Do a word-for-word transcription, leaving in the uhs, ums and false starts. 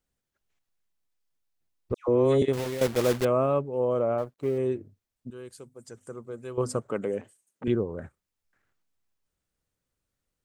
तो ये हो गया गलत जवाब, और आपके जो एक सौ पचहत्तर रुपये थे वो सब कट गए, जीरो हो गए।